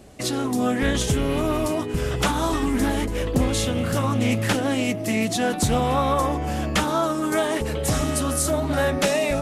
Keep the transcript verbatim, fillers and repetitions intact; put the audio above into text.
我认输 Alright 我身后你可以低着头 Alright 当作从来没有